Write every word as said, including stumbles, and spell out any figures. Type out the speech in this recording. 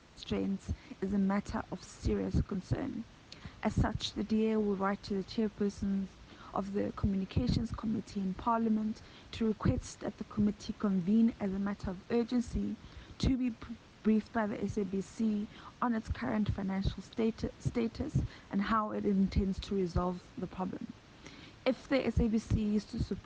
strengths is a matter of serious concern. As such, the D A will write to the chairpersons of the Communications Committee in Parliament to request that the committee convene as a matter of urgency to be briefed by the S A B C on its current financial status, status and how it intends to resolve the problem. If the S A B C is to support